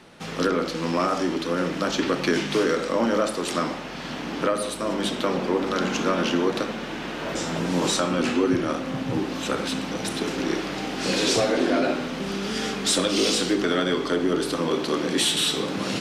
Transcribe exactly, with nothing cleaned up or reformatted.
Relativno mladi, u to vrijeme, znači ipak je, to je, a on je rastao s nama. Rastao s nama, mi smo tamo provodili najljepše dane života. Imao osamnaest godina, u Sarajevskom, to je prije. Znači slagali kada? osamnaest godina sam bio kad radio, kad je bio restauranovator, Isusova.